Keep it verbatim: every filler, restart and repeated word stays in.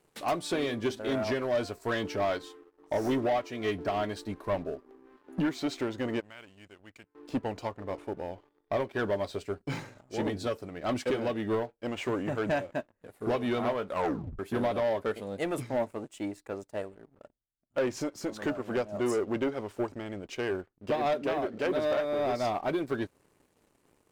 I'm saying just in general as a franchise, are we watching a dynasty crumble? Your sister is going to get mad at you that we could keep on talking about football. I don't care about my sister. She well, means nothing to me. I'm just kidding. Emma, love you, girl. Emma Short, you heard that. Yeah, love you, Emma. I would, oh, you're my dog. Personally. Emma's pulling for the Chiefs because of Taylor. But hey, since, since Cooper forgot else. to do it, we do have a fourth man in the chair. Gabe, no, Gabe, no, Gabe no, is back with us. No, no, I didn't forget.